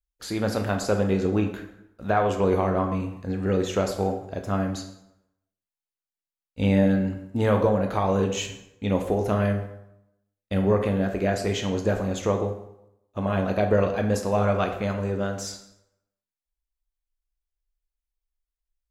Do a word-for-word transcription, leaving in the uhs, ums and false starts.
even sometimes seven days a week. That was really hard on me and really stressful at times. And, you know, going to college, you know, full time and working at the gas station was definitely a struggle of mine. Like I barely, I missed a lot of like family events